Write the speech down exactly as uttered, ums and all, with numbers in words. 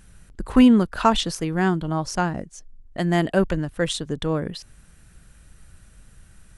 The queen looked cautiously round on all sides, and then opened the first of the doors.